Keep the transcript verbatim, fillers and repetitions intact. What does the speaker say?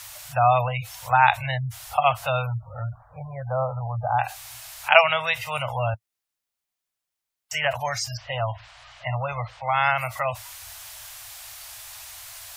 Dolly, Lightning, Paco, or any of the other ones. I, I don't know which one it was. See that horse's tail, and we were flying across